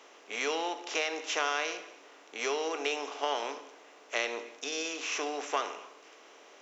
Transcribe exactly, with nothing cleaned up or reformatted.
Yeo Kian Chai, Yeo Ning Hong, and Ye Shufang.